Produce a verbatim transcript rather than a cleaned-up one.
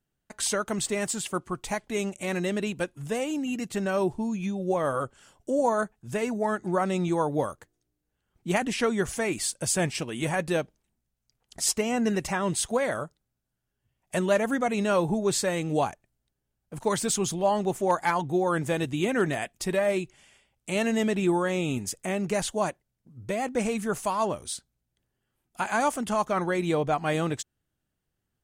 circumstances for protecting anonymity, but they needed to know who you were, or they weren't running your work. You had to show your face, essentially. You had to stand in the town square and let everybody know who was saying what. Of course, this was long before Al Gore invented the internet. Today, anonymity reigns, and guess what? Bad behavior follows. I, I often talk on radio about my own experience.